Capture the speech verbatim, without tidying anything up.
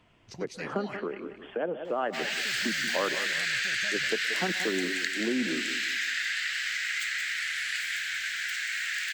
the country, set aside the two parties, it's the country's leaders